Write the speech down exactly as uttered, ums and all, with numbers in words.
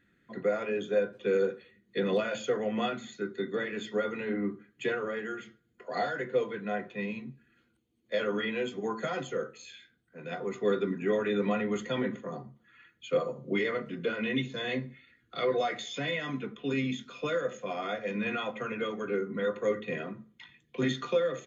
About is that uh, in the last several months that the greatest revenue generators prior to COVID nineteen at arenas were concerts, and that was where the majority of the money was coming from. So we haven't done anything. I would like Sam to please clarify, and then I'll turn it over to Mayor Pro Tem. Please clarify